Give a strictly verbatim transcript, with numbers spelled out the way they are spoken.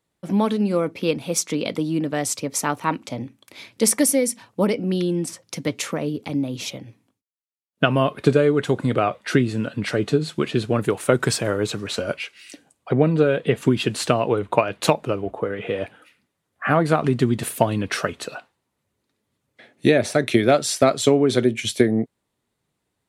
of Modern European History at the University of Southampton, discusses what it means to betray a nation. Now, Mark, today we're talking about treason and traitors, which is one of your focus areas of research. I wonder if we should start with quite a top-level query here. How exactly do we define a traitor? Yes, thank you. That's that's always an interesting